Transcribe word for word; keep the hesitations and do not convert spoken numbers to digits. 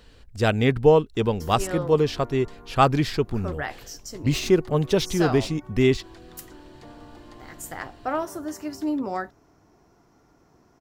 যা নেটবল এবং বাস্কেটবলের সাথে সাদৃশ্যপূর্ণ। বিশ্বের পঞ্চাশটিরও বেশি দেশ